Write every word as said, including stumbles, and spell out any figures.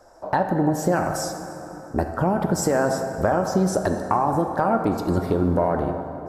Abnormal cells, necrotic cells, viruses, and other garbage in the human body.